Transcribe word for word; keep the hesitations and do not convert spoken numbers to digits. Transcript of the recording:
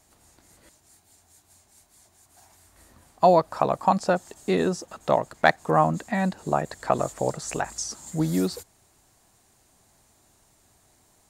Our color concept is a dark background and light color for the slats. We use